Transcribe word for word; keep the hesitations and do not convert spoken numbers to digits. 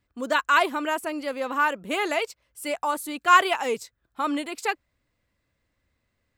मुदा आइ हमरा सङ्ग जे व्यवहार भेल अछि से अस्वीकार्य अछि। हम निरीक्षक